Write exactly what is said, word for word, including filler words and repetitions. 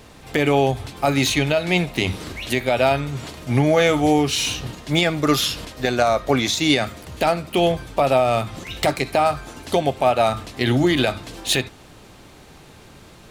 Pero adicionalmente llegarán nuevos miembros de la policía, tanto para Caquetá como para el Huila. Se